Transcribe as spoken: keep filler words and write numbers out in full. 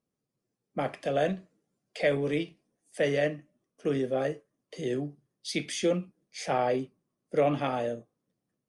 Magdalen, Cewri, Ffeuen, Clwyfau, Puw, Sipsiwn, Llai, Fronhaul.